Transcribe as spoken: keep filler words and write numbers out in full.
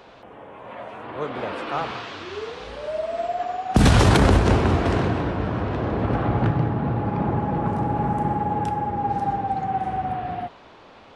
Ой, блядь, а?